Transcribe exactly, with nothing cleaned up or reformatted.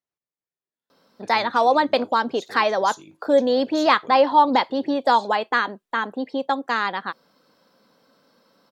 ใจนะคะว่ามันเป็นความผิดใครแต่ว่าคืนนี้พี่อยากได้ห้องแบบที่พี่จองไว้ตามตามที่พี่ต้องการนะคะ